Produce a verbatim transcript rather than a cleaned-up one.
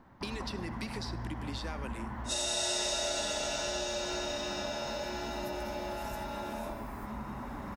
Иначе не биха се приближавали.